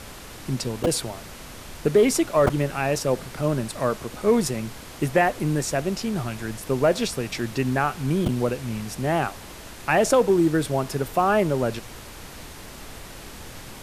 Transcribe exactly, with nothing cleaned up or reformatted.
until this one. The basic argument I S L proponents are proposing is that in the seventeen hundreds, the legislature did not mean what it means now. I S L believers want to define the legislature